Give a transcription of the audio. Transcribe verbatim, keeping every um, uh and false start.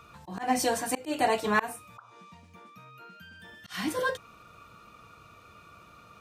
お話をさせていただきます。ハイドロ